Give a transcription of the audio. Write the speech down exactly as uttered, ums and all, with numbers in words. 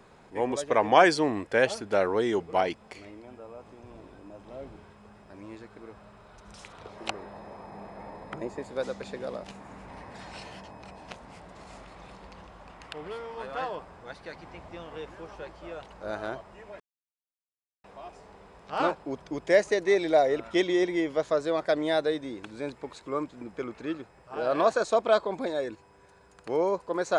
Vamos para mais um teste da Rail Bike. Na emenda lá tem um mais largo, a minha já quebrou. Nem sei se vai dar para chegar lá. O problema é montar, ó. Eu acho que aqui tem que ter um reforço aqui, ó. Aham. Ah? Não, o, o teste é dele lá, ele, porque ele, ele vai fazer uma caminhada aí de duzentos e poucos quilômetros pelo trilho. Ah, a é? nossa é só para acompanhar ele. Vou começar.